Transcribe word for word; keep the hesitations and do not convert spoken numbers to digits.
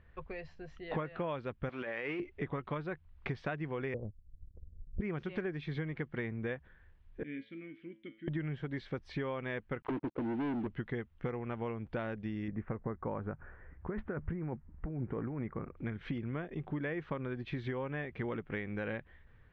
Questo sì, è vero. qualcosa per lei e qualcosa che sa di volere. Prima Sì. tutte le decisioni che prende eh, sono il frutto più di un'insoddisfazione per quello che sta vivendo più che per una volontà di, di fare qualcosa. Questo è il primo punto, l'unico nel film in cui lei fa una decisione che vuole prendere.